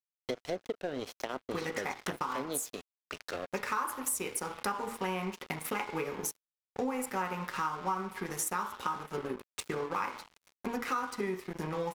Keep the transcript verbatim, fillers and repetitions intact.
The temporary establishment with the track divides. The cars have sets of double-flanged and flat wheels, always guiding car one through the south part of the loop to your right, and the car two through the north